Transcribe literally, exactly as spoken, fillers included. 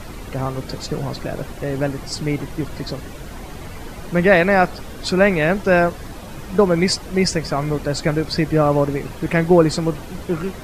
kan han nog sno hans kläder. Det är väldigt smidigt gjort liksom. Men grejen är att så länge inte de är mis- misstänksamma mot dig så kan du i princip göra vad du vill. Du kan gå liksom och